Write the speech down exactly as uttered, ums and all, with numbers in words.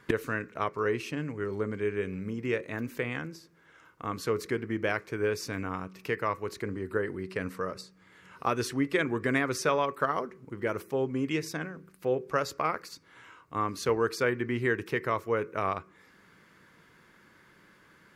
different operation. We were limited in media and fans. Um, so it's good to be back to this and uh, to kick off what's going to be a great weekend for us. Uh, this weekend, we're going to have a sellout crowd. We've got a full media center, full press box. Um, so we're excited to be here to kick off what uh,